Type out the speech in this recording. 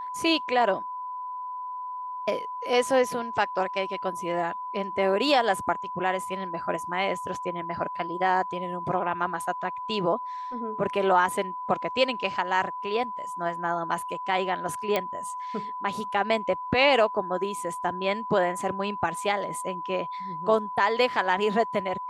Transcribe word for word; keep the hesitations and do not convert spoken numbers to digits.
Sí, claro. Eh, eso es un factor que hay que considerar. En teoría, las particulares tienen mejores maestros, tienen mejor calidad, tienen un programa más atractivo, Ujú. porque lo hacen, porque tienen que jalar clientes, no es nada más que caigan los clientes mágicamente, pero como dices, también pueden ser muy imparciales en que Ujú. con tal de jalar y retener